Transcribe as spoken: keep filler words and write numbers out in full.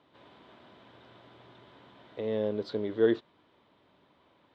and it's going to be very